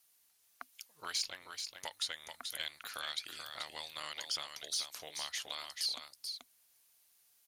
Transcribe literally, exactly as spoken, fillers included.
Wrestling, wrestling, boxing, boxing, and karate are well-known examples for martial arts.